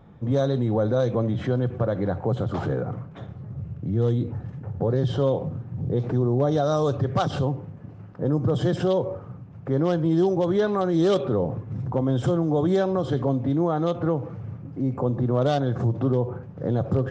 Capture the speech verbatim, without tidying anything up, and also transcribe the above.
En igualdad de condiciones para que las cosas sucedan. Y hoy, por eso, es que Uruguay ha dado este paso en un proceso que no es ni de un gobierno ni de otro. Comenzó en un gobierno, se continúa en otro y continuará en el futuro en las próximas.